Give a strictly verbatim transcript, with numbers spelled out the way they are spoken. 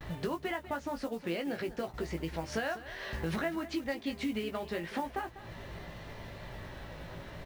Doper la croissance européenne, rétorquent ses défenseurs. Vrai motif d'inquiétude et éventuel fantasme